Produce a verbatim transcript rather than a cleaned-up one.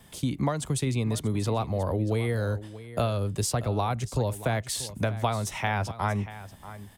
he, Martin Scorsese in this movie is a lot more aware of the psychological effects that violence has on